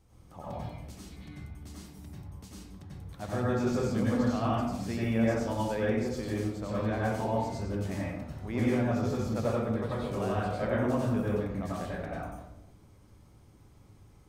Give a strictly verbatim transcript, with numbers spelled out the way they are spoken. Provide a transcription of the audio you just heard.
I've heard this system numerous times, C E S, Las Vegas, too, so many actual offices in Japan. We even have a system set up in the Crutchfield Lab, so everyone in the building can come check it out.